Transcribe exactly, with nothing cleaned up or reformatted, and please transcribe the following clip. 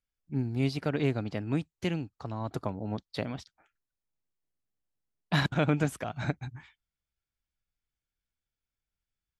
うん、ミュージカル映画みたいなの向いてるんかなとかも思っちゃいました。本当ですか？